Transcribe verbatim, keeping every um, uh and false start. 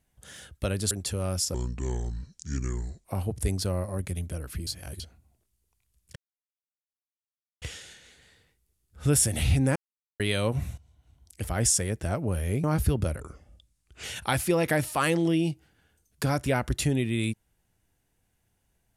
But I just to us, and um, you know, I hope things are, are getting better for you. Listen, in that scenario, if I say it that way, you know, I feel better. I feel like I finally got the opportunity